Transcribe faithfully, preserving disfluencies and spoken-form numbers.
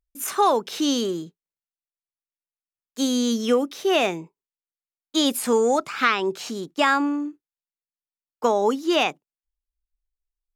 臭氣，而有欠，而處彈其音，果熱。